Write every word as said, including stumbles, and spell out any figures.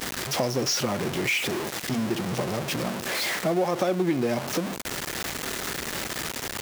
fazla ısrar ediyor işte indirim falan filan. Ben bu hatayı bugün de yaptım.